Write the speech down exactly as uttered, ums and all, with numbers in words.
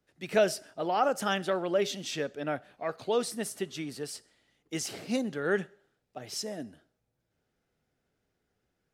Because a lot of times our relationship and our, our closeness to Jesus is hindered by sin.